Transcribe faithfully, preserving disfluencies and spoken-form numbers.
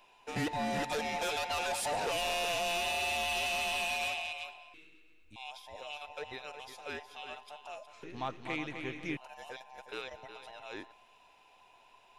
മക്കയിൽ കെട്ടി